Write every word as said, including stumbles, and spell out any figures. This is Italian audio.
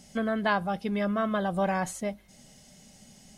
Non andava che mia mamma lavorasse.